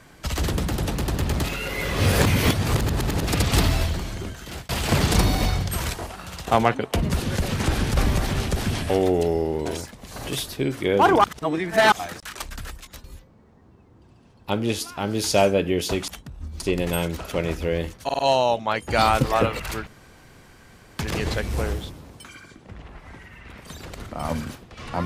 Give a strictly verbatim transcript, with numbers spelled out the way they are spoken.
Oh, mark it. Oh, just too good. Why do I know with you that? I'm just, I'm just sad that you're sixteen and I'm twenty-three. Oh my god, a lot of Virginia Tech players. Um.